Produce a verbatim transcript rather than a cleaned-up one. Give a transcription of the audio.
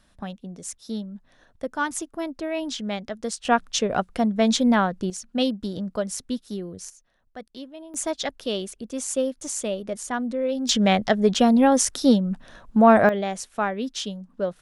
point in the scheme, the consequent derangement of the structure of conventionalities may be inconspicuous. But even in such a case, it is safe to say that some derangement of the general scheme, more or less far-reaching, will